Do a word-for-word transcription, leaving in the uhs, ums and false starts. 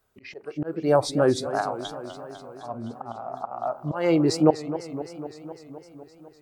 ship that nobody else knows about. Um, uh, my aim is not